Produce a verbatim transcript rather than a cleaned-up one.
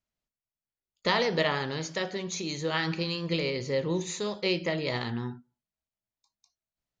Tale brano è stato inciso anche in inglese, russo e italiano.